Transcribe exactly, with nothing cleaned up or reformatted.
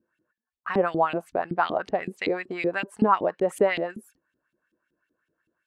I don't want to spend Valentine's Day with you. That's not what this is.